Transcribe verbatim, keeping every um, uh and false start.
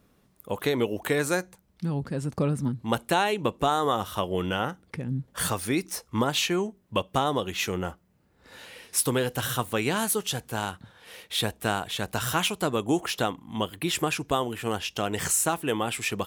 אוקיי, מרוכזת? מרוכזת כל הזמן. מתי בפעם האחרונה כן. חווית משהו בפעם הראשונה? זאת אומרת, החוויה הזאת שאתה, שאתה, שאתה חש אותה בגוף, שאתה מרגיש משהו פעם ראשונה, שאתה נחשף למשהו שבח...